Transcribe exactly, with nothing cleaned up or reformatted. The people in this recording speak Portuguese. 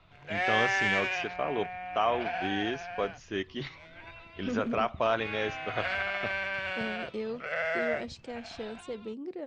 Então, assim, é o que você falou. Talvez, pode ser que eles atrapalhem, né, a história. É, eu, eu acho que a chance é bem grande.